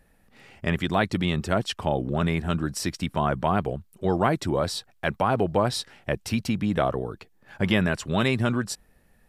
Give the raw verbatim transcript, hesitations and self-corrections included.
And if you'd like to be in touch, call one eight hundred sixty-five Bible or write to us at Bible Bus at T T B dot org. Again, that's one eight hundred